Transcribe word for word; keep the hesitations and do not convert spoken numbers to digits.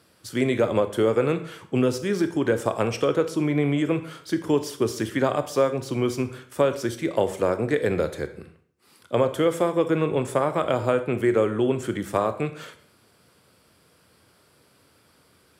weniger Amateurinnen, um das Risiko der Veranstalter zu minimieren, sie kurzfristig wieder absagen zu müssen, falls sich die Auflagen geändert hätten. Amateurfahrerinnen und Fahrer erhalten weder Lohn für die Fahrten